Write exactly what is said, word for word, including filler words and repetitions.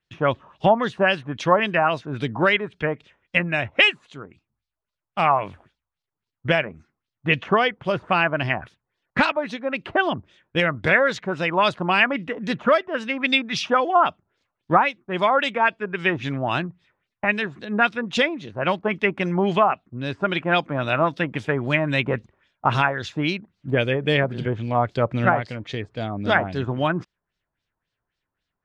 show. Homer says Detroit and Dallas is the greatest pick in the history of betting. Detroit plus five and a half. Cowboys are going to kill them. They're embarrassed because they lost to Miami. D- Detroit doesn't even need to show up, right? They've already got the division won, and there's nothing changes. I don't think they can move up. Somebody can help me on that. I don't think if they win, they get a higher seed. Yeah, they, they have the division locked up, and they're right. not going to chase down the Right, nine. There's a one